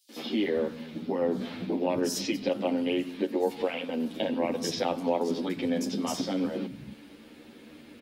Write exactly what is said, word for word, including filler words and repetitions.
here where the water had seeped up underneath the door frame and, and rotted this out, and water was leaking into my sunroom.